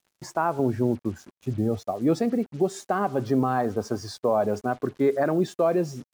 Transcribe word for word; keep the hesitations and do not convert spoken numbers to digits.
estavam juntos de Deus, tal. E eu sempre gostava demais dessas histórias, né? Porque eram histórias